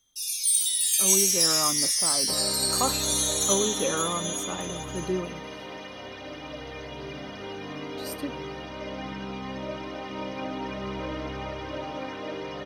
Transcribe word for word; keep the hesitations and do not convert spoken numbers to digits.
Always err on the side of caution. Always err on the side of the doing. Just do.